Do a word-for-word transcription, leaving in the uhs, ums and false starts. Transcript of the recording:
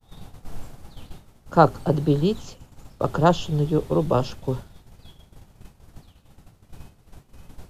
Как отбелить покрашенную рубашку?